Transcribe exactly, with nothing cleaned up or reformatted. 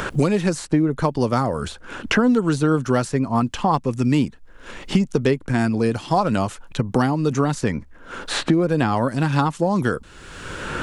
When it has stewed a couple of hours, turn the reserve dressing on top of the meat. Heat the bake pan lid hot enough to brown the dressing. Stew it an hour and a half longer.